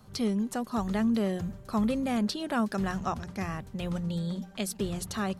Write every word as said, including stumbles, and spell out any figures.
ถึงเจ้าของดั้งเดิมของดินแดนที่เรากำลังออกอากาศในวันนี้ เอส บี เอส ไทย